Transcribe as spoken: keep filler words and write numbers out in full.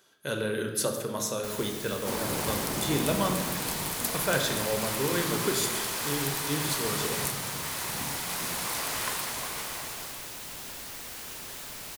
eller utsatt för massa skit hela dagen. Utan gillar man affärsinnehavaren, då är man schysst. Det är, det är inte svårare så.